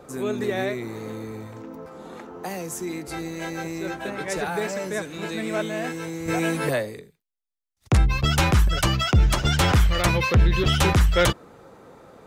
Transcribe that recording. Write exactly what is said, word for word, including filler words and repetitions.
बोल दिया है ऐसी चीज़ देख सकते हैं पूछने वाले हैं थोड़ा होकर वीडियो शूट कर